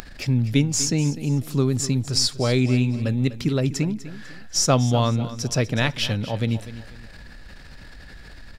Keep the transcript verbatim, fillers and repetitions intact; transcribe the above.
convincing, influencing, persuading, manipulating someone to take an action of anything.